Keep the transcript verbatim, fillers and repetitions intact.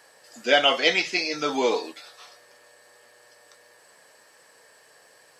than of anything in the world.